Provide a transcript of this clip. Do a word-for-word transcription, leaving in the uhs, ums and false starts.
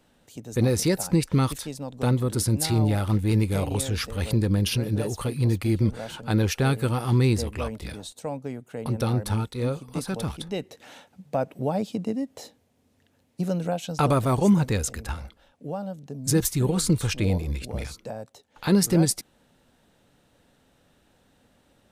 Wenn er es jetzt nicht macht, dann wird es in zehn Jahren weniger russisch sprechende Menschen in der Ukraine geben, eine stärkere Armee, so glaubt er. Und dann tat er, was er tat. Aber warum hat er es getan? Selbst die Russen verstehen ihn nicht mehr. Eines der Mysterium